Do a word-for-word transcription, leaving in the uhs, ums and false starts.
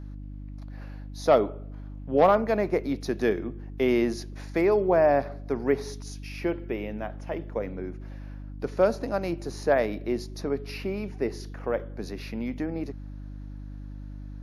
So what I'm going to get you to do is feel where the wrists should be in that takeaway move. The first thing I need to say is to achieve this correct position, you do need to